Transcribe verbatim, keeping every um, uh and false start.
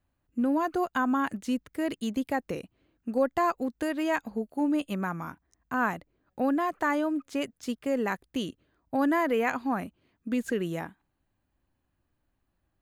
ᱱᱚᱣᱟ ᱫᱚ ᱟᱢᱟᱜ ᱡᱤᱛᱠᱟᱹᱨ ᱤᱫᱤᱠᱟᱛᱮ ᱜᱚᱴᱟ ᱩᱛᱟᱹᱨ ᱨᱮᱭᱟᱜ ᱦᱩᱠᱩᱢᱮ ᱮᱢᱟᱢᱟ ᱟᱨ ᱚᱱᱟ ᱛᱟᱭᱚᱢ ᱪᱮᱫ ᱪᱤᱠᱟᱹ ᱞᱟᱹᱠᱛᱤ ᱚᱱᱟ ᱨᱮᱭᱟᱜ ᱦᱚᱸᱭ ᱵᱤᱥᱲᱤᱭᱟ ᱾